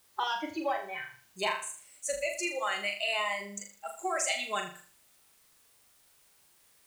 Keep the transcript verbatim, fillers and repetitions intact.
Uh, fifty-one now. Yes. So fifty-one, and of course anyone